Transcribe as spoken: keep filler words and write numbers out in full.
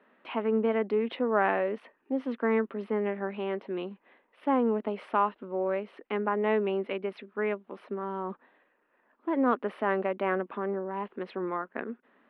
Having bid adieu to Rose, Missus Graham presented her hand to me, saying with a soft voice, and by no means a disagreeable smile, "Let not the sun go down upon your wrath, Mister Markham.